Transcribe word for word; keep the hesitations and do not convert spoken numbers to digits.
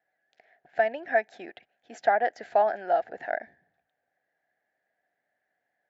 Finding her cute, he started to fall in love with her.